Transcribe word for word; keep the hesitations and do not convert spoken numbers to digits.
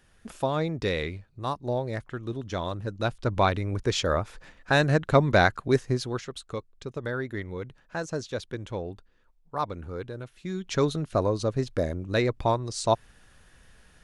fine day, not long after Little John had left abiding with the sheriff, and had come back with his worship's cook to the merry greenwood, as has just been told, Robin Hood and a few chosen fellows of his band lay upon the soft